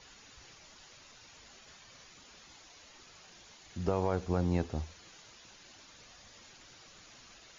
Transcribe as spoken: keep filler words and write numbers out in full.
давай планета